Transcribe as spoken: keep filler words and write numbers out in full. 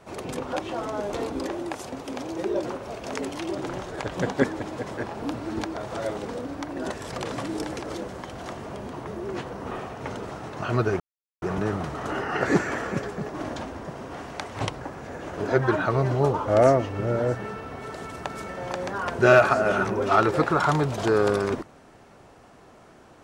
محمد هيجنني. بيحب الحمام هو. اه ده على فكرة حامد